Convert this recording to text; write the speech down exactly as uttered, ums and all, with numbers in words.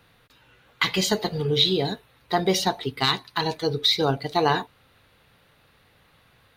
Aquesta tecnologia també s'ha aplicat a la traducció al català.